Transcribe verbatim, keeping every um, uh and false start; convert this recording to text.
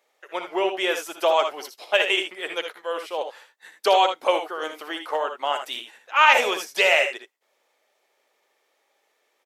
when Wilby as the dog was playing in the commercial dog poker and three-card Monty. I was dead.